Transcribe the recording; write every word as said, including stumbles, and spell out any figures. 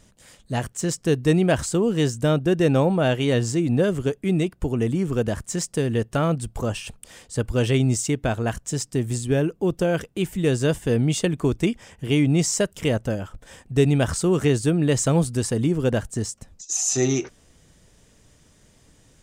L'artiste Denis Marceau, résident de Denôme, a réalisé une œuvre unique pour le livre d'artiste Le Temps du Proche. Ce projet, initié par l'artiste visuel, auteur et philosophe Michel Côté, réunit sept créateurs. Denis Marceau résume l'essence de ce livre d'artiste. C'est